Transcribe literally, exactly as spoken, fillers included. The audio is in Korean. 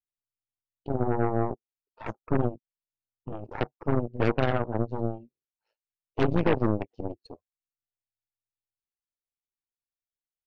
또 가끔 음, 가끔 내가 완전히 애기가 된 느낌 있죠.